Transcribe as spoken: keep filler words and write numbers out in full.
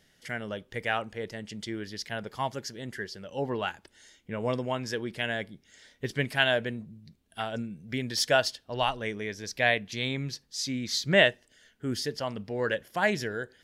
trying to like pick out and pay attention to is just kind of the conflicts of interest and the overlap. You know, one of the ones that we kind of, it's been kind of been uh, being discussed a lot lately is this guy, James C. Smith, who sits on the board at Pfizer,